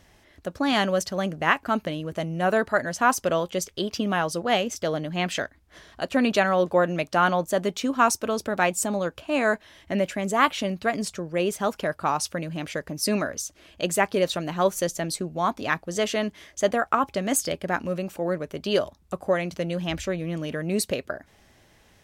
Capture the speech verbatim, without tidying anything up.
The plan was to link that company with another partner's hospital just eighteen miles away, still in New Hampshire. Attorney General Gordon MacDonald said the two hospitals provide similar care, and the transaction threatens to raise healthcare costs for New Hampshire consumers. Executives from the health systems who want the acquisition said they're optimistic about moving forward with the deal, according to the New Hampshire Union Leader newspaper.